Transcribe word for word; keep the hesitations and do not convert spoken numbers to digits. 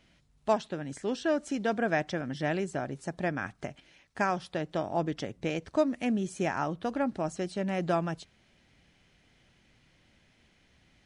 Poštovani slušaoci, dobroveče vam želi Zorica Premate. Kao što je to običaj petkom, emisija Autogram posvećena je domaćem